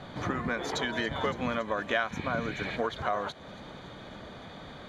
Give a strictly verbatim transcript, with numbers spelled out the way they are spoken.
improvements to the equivalent of our gas mileage and horsepower.